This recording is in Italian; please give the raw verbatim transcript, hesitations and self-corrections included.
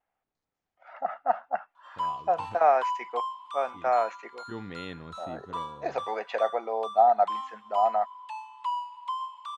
Tra l'altro. Fantastico, Sì, fantastico. più o meno sì, Dai. però Io sapevo che c'era quello Dana, Vincent Dana.